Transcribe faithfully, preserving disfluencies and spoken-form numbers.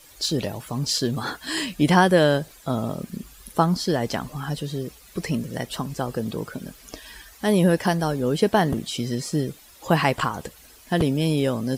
治疗方式嘛，以他的呃方式来讲的话，他就是不停的在创造更多可能。那你会看到有一些伴侣其实是会害怕的，它里面也有那